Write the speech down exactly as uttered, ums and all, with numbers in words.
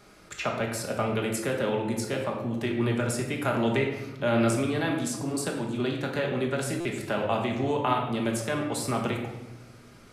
Čapek z Evangelické teologické fakulty Univerzity Karlovy. Na zmíněném výzkumu se podílejí také univerzity v Tel Avivu a německém Osnabrücku.